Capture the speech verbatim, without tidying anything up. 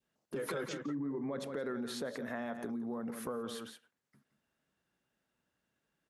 Defensively, we were much better in the second half than we were in the first.